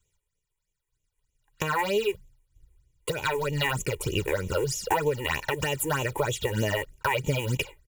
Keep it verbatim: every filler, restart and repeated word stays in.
I, I wouldn't ask it to either of those. I wouldn't, that's not a question that I think